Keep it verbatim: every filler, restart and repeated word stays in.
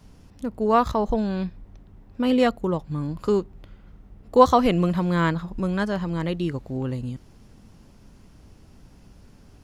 แต่กูว่าเขาคงไม่เรียกกูหรอกมั้งคือกูว่าเขาเห็นมึงทำงานมึงน่าจะทำงานได้ดีกว่ากูอะไรเงี้ย